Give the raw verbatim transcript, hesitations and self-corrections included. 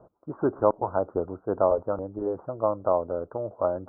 第四条，珠海铁路隧道将连接香港岛的中环